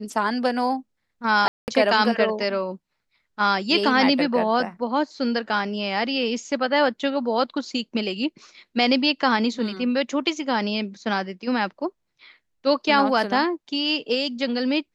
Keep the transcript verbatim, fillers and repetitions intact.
इंसान बनो, हाँ, अच्छे अच्छे कर्म काम करो। करते रहो। हाँ, ये यही कहानी भी मैटर करता बहुत है। बहुत सुंदर कहानी है यार। ये इससे पता है बच्चों को बहुत कुछ सीख मिलेगी। मैंने भी एक कहानी सुनी थी, हम्म। मैं छोटी सी कहानी है सुना देती हूँ मैं आपको। तो क्या सुनाओ हुआ था सुनाओ। कि एक जंगल में